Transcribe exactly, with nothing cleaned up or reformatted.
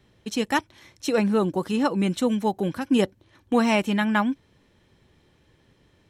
chia cắt, chịu ảnh hưởng của khí hậu miền Trung vô cùng khắc nghiệt. Mùa hè thì nắng nóng